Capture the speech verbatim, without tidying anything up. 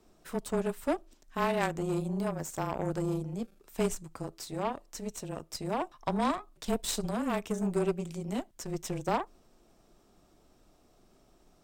fotoğrafı her yerde yayınlıyor, mesela orada yayınlayıp Facebook'a atıyor, Twitter'a atıyor. Ama caption'ı herkesin görebildiğini Twitter'da